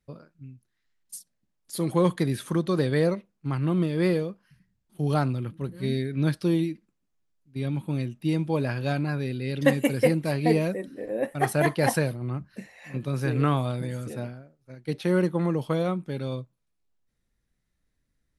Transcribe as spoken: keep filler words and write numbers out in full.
son juegos que disfruto de ver, más no me veo jugándolos, Ujú. porque no estoy, digamos, con el tiempo o las ganas de leerme trescientas guías para saber qué hacer, ¿no? Entonces, Sí, no, es digo, o cierto. sea, o sea, qué chévere cómo lo juegan, pero